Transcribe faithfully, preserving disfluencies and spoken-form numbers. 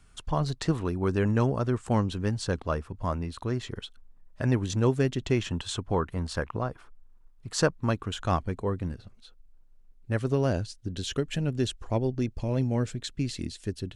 Positively were there no other forms of insect life upon these glaciers, and there was no vegetation to support insect life, except microscopic organisms. Nevertheless, the description of this probably polymorphic species fits a